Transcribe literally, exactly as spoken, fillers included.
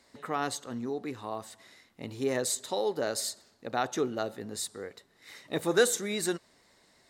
Christ on your behalf, and he has told us about your love in the Spirit. And for this reason,